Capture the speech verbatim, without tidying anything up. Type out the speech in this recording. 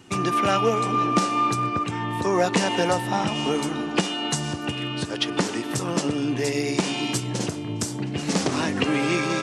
In the flower for a couple of hours, such a beautiful day. I dream.